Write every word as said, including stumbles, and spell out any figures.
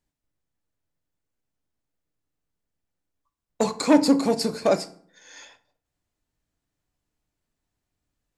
Oh Gott, oh Gott, oh Gott.